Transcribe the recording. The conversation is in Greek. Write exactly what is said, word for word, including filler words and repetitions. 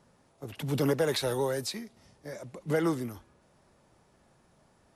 που τον επέλεξα εγώ έτσι, βελούδινο.